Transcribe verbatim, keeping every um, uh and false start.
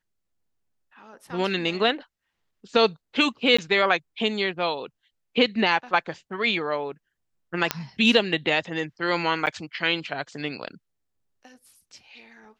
Oh, it The sounds one in familiar. England? So two kids, they were like ten years old, Uh, kidnapped like a three-year-old and like beat what? him to death and then threw him on like some train tracks in England. That's terrible.